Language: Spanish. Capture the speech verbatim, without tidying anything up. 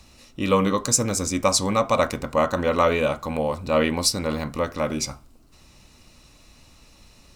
Y lo único que se necesita es una para que te pueda cambiar la vida, como ya vimos en el ejemplo de Clarisa.